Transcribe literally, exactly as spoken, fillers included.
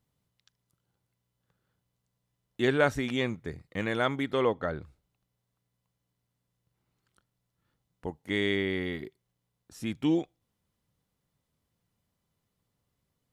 Y es la siguiente, en el ámbito local. Porque si tú